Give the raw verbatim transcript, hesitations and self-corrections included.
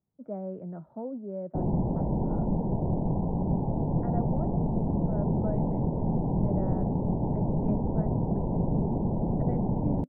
day in the whole year that I express love. And I want you for a moment to consider a difference with you. And there's two